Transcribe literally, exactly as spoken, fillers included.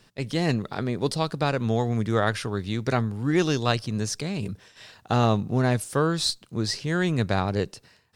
again, I mean, we'll talk about it more when we do our actual review, but I'm really liking this game. Um, when I first was hearing about it,